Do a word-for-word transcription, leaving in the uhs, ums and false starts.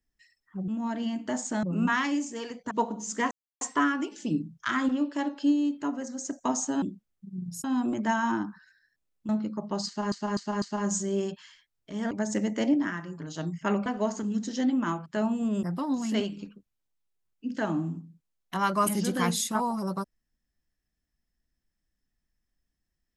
Uma orientação, Hum. mas ele está um pouco desgastado, enfim. Aí eu quero que talvez você possa Isso. me dar não, o que que eu posso fa fa fa fazer. Ela vai ser veterinária, então ela já me falou que ela gosta muito de animal, então, não É bom, hein? sei o que que então, Ela me gosta de ajuda aí, por favor. cachorro? Ela gosta